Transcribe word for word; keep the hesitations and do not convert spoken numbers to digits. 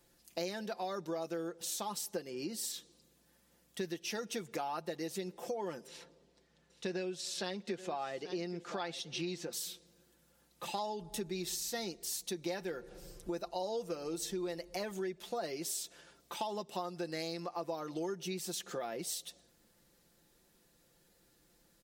and our brother Sosthenes, to the church of God that is in Corinth, to those sanctified in Christ Jesus, called to be saints together with all those who in every place call upon the name of our Lord Jesus Christ,